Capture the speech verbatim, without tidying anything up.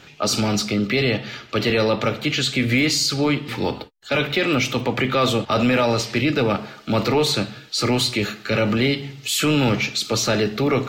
Османская империя потеряла практически весь свой флот. Характерно, что по приказу адмирала Спиридова матросы с русских кораблей всю ночь спасали турок